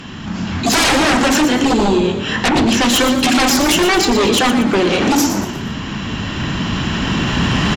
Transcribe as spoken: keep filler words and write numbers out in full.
Yeah, yeah, definitely. I mean, if I, so- if I socialize with the H R people, at least